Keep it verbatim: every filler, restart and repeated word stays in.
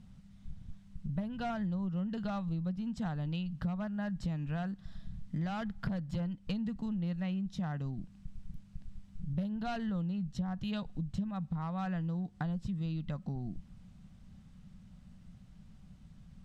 బెంగాల్ను రెండుగా విభజించాలని governor general lord Curzon ఎందుకు నిర్ణయించాడు? బెంగాల్లోని జాతీయ ఉద్యమ భావాలను అణచివేయుటకు.